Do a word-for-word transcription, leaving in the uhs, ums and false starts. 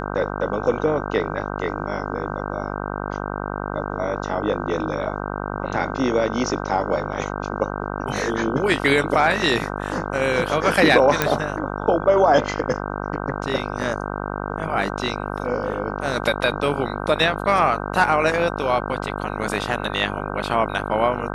แต่แต่บางคนก็เก่งนะเก่งมากเลยแบบว่าแบบว่าเช้ายันเย็นเลยอ่ะมาถามพี่ว่ายี่สิบทาร์กไหวไหมพี่บอกโอ้ยเกินไปเออเขาก็ขยันกันนะคงไม่ไหวจริงอ่ะไม่ไหวจริงเออเออแต่แต่ตัวผมตอนนี้ก็ถ้าเอาเลยเออตัว Project Conversation อันเนี้ยผมก็ชอบนะเพราะว่า